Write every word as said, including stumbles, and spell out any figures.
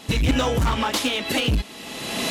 If you know how my campaign